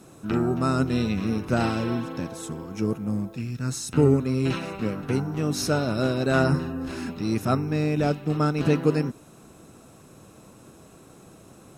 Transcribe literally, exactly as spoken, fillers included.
L'umanità il terzo giorno ti rasponi, il mio impegno sarà di fammele ad domani, prego de